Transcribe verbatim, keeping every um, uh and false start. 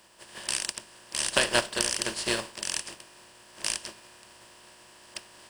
tight enough that you can seal.